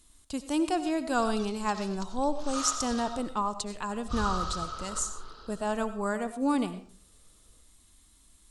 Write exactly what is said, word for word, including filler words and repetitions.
To think of your going and having the whole place done up and altered out of knowledge like this, without a word of warning.